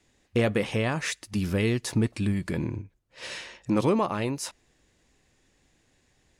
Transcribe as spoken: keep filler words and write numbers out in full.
Er beherrscht die Welt mit Lügen. In Römer eins